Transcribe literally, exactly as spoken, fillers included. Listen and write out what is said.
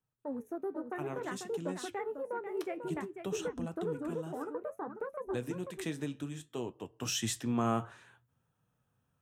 Αναρωτιέσαι και λες, γιατί τόσα πολλά ατομικά λάθη. Δηλαδή είναι ότι ξέρεις, δεν λειτουργήσε το, το, το σύστημα